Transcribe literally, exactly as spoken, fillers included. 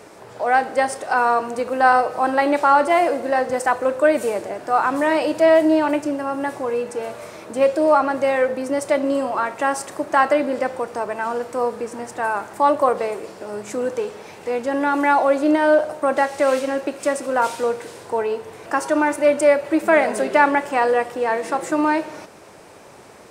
ওরা জাস্ট যেগুলো অনলাইনে পাওয়া যায় ওইগুলো জাস্ট আপলোড করে দিয়ে দেয়। তো আমরা এটা নিয়ে অনেক চিন্তাভাবনা করি যে যেহেতু আমাদের বিজনেসটা নিউ আর ট্রাস্ট খুব তাড়াতাড়ি বিল্ড আপ করতে হবে, না হলে তো বিজনেসটা ফল করবে শুরুতেই। তো এর জন্য আমরা অরিজিনাল প্রোডাক্টে অরিজিনাল পিকচার্সগুলো আপলোড করি, কাস্টমারসদের যে প্রিফারেন্স ওইটা আমরা খেয়াল রাখি, আর সবসময়